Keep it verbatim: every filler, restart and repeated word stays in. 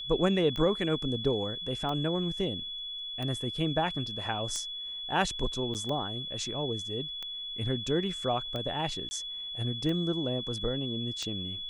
But when they had broken open the door, they found no one within, and as they came back into the house, Ashbuttel was lying, as she always did, in her dirty frock by the ashes, and her dim little lamp was burning in the chimney.